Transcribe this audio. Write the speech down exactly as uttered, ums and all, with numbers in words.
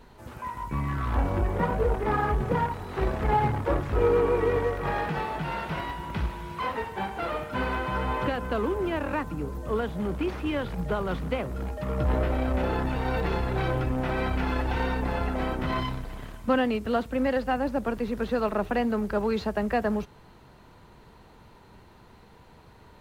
Catalunya Ràdio, les notícies de les deu. Bona nit. Les primeres dades de participació del referèndum que avui s'ha tancat a Moscou